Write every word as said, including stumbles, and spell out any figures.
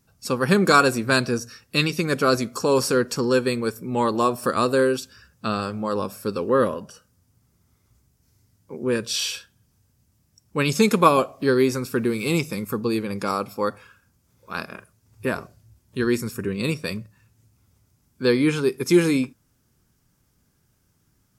So for him, God as event is anything that draws you closer to living with more love for others, uh, more love for the world. Which, when you think about your reasons for doing anything, for believing in God, for, uh, yeah, your reasons for doing anything, they're usually, it's usually